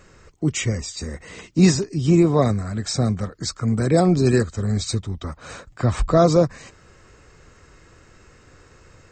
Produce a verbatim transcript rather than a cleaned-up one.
участия. Из Еревана Александр Искандарян, директор Института Кавказа.